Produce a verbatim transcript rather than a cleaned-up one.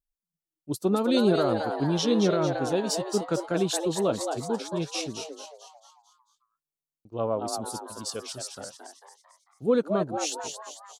Установление ранга, понижение ранга зависит только от количества власти, и больше ни от чего. Глава восемьсот пятьдесят шесть. Воля к могуществу.